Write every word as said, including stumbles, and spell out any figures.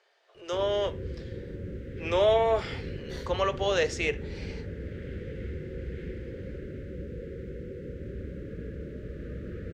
No, no, ¿cómo lo puedo decir?